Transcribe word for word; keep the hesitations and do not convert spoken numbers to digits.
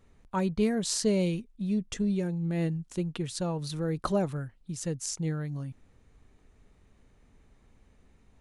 "I dare say you two young men think yourselves very clever," he said sneeringly.